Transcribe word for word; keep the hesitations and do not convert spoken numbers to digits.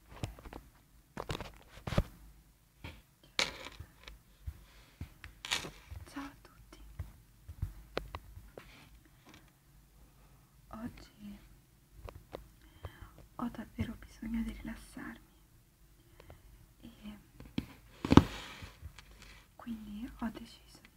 Ciao a tutti. Oggi ho davvero bisogno di rilassarmi e quindi ho deciso